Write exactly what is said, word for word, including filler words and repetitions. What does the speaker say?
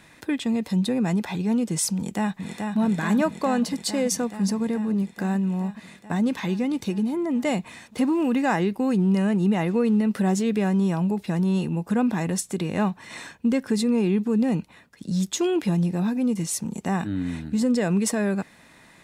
풀 중에 변종이 많이 발견이 됐습니다. 뭐 한 만여 건 채취해서 분석을 해보니까 뭐 많이 발견이 되긴 했는데 대부분 우리가 알고 있는 이미 알고 있는 브라질 변이, 영국 변이 뭐 그런 바이러스들이에요. 근데 그 중에 일부는 이중 변이가 확인이 됐습니다. 음. 유전자 염기서열과